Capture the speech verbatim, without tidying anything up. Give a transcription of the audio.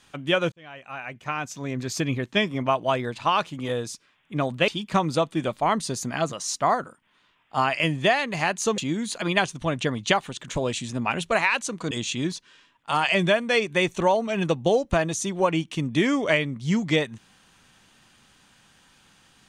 The other thing I, I constantly am just sitting here thinking about while you're talking is, you know, they, he comes up through the farm system as a starter. Uh, and then had some issues. I mean, not to the point of Jeremy Jeffress control issues in the minors, but had some good issues. Uh, and then they, they throw him into the bullpen to see what he can do. And you get